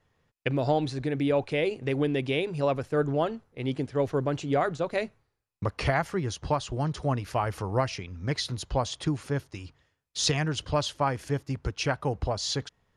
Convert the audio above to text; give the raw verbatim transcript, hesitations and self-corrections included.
If Mahomes is going to be okay, they win the game, he'll have a third one, and he can throw for a bunch of yards, okay. McCaffrey is plus one twenty-five for rushing. Mixon's plus two fifty. Sanders plus five fifty. Pacheco plus six.